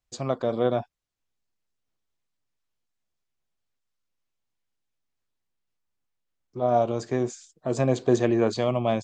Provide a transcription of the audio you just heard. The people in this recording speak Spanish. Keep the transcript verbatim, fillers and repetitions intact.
en la carrera. Claro, es que es- hacen especialización o maestría.